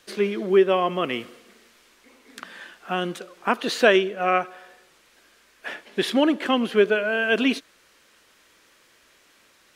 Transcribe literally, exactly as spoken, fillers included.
with our money. And I have to say, uh, this morning comes with uh, at least